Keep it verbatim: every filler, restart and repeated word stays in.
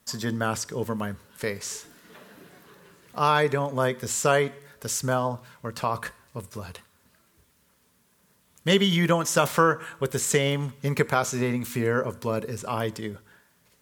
oxygen mask over my face. I don't like the sight, the smell, or talk of blood. Maybe you don't suffer with the same incapacitating fear of blood as I do.